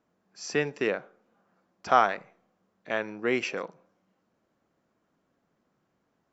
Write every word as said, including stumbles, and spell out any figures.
Cynthia, Tai, and Rachelle.